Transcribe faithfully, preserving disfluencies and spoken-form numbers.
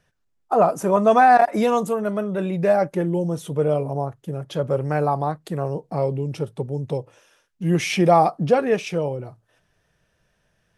Allora, secondo me, io non sono nemmeno dell'idea che l'uomo è superiore alla macchina, cioè per me la macchina no- ad un certo punto riuscirà, già riesce ora,